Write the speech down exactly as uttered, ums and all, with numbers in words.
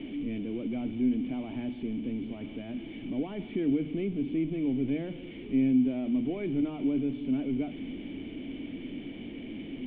and uh, what God's doing in Tallahassee and things like that. My wife's here with me this evening over there, and uh, my boys are not with us tonight. We've got